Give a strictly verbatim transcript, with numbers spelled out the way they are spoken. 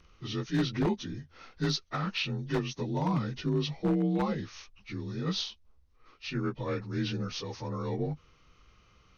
As if he is guilty, his action gives the lie to his whole life, Julius, she replied, raising herself on her elbow.